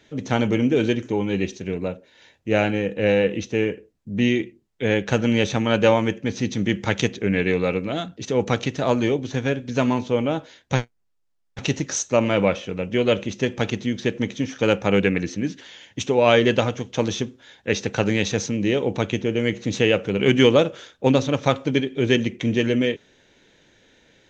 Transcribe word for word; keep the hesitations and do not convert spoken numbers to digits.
Bir tane bölümde özellikle onu eleştiriyorlar. Yani e, işte bir e, kadının yaşamına devam etmesi için bir paket öneriyorlar ona. İşte o paketi alıyor. Bu sefer bir zaman sonra pa- paketi kısıtlanmaya başlıyorlar. Diyorlar ki işte paketi yükseltmek için şu kadar para ödemelisiniz. İşte o aile daha çok çalışıp e, işte kadın yaşasın diye o paketi ödemek için şey yapıyorlar. Ödüyorlar. Ondan sonra farklı bir özellik güncelleme